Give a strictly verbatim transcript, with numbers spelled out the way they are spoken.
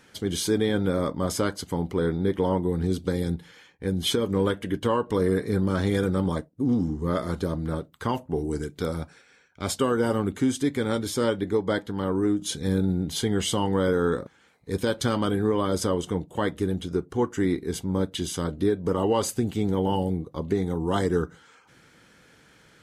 asked me to sit in uh, my saxophone player, Nick Longo, and his band, and shoved an electric guitar player in my hand, and I'm like, ooh, I, I'm not comfortable with it. Uh, I started out on acoustic, and I decided to go back to my roots and singer-songwriter. At that time, I didn't realize I was going to quite get into the poetry as much as I did, but I was thinking along of being a writer.